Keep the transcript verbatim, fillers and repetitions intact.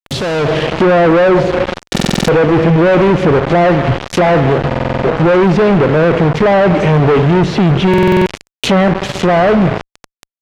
So here I was, got everything ready for the flag, flag raising, the American flag, and the U C G camp flag.